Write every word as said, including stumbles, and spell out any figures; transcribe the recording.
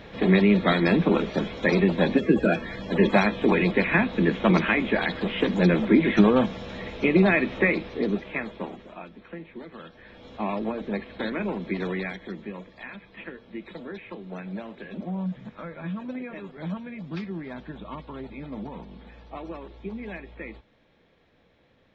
And many environmentalists have stated that this is a, a disaster waiting to happen if someone hijacks a shipment of breeders' sugar. In the United States, it was canceled. Uh, the Clinch River uh, was an experimental breeder reactor built after the commercial one melted. Well, uh, how many other, how many breeder reactors operate in the world? Uh, well, in the United States,